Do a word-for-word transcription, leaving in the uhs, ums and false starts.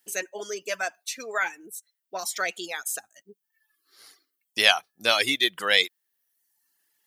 and only give up two runs while striking out seven. Yeah, no, he did great.